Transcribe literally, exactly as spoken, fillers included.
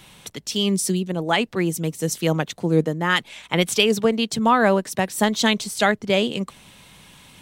to the teens, so even a light breeze makes us feel much cooler than that. And it stays windy tomorrow. Expect sunshine to start the day. In-